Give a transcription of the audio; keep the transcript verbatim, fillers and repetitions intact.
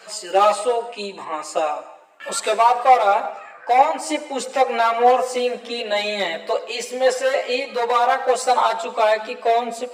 रासों की भाषा। उसके बाद कह रहा है कौन सी पुस्तक नामवर सिंह की नहीं है, तो इसमें से ये दोबारा क्वेश्चन आ चुका है कि कौन सी